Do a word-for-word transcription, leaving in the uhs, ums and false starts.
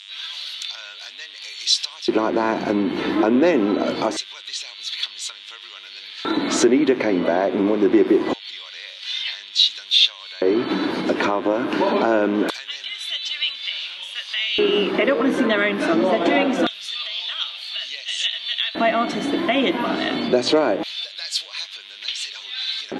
Uh, and then it started like that, and and then I said, well, this album's becoming something for everyone. And then Sunita came back and wanted to be a bit poppy on it, and she done Sade, a cover. Um, and then I guess they're doing things that they they don't want to sing their own songs. They're doing songs that they love, but yes. by artists that they admire. That's right. Th- that's what happened, and they said, oh, you know,